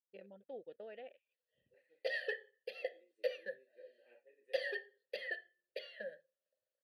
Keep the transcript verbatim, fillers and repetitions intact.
Cái món tủ của tôi đấy.